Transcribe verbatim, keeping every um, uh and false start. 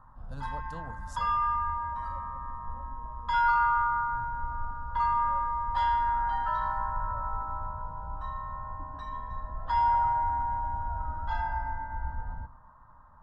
That is what Dilworthy said.